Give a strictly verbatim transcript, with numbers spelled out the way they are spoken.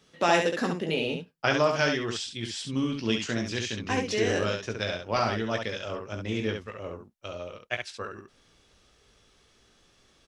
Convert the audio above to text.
by the company. I love how you were s- you smoothly transitioned I into uh, did. to that. Wow, you're like a, a, a native uh, uh, expert.